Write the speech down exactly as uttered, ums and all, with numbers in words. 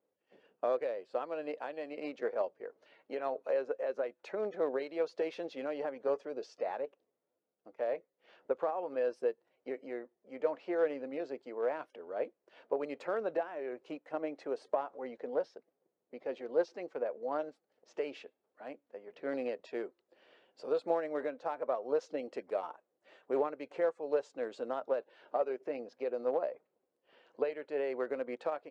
Okay, so I'm going to need, I'm going to need your help here. You know, as, as I tune to radio stations, you know you have to go through the static, okay? The problem is that you, you, you don't hear any of the music you were after, right? But when you turn the dial, it'll keep coming to a spot where you can listen because you're listening for that one station, right, that you're tuning it to. So this morning we're going to talk about listening to God. We want to be careful listeners and not let other things get in the way. Later today we're going to be talking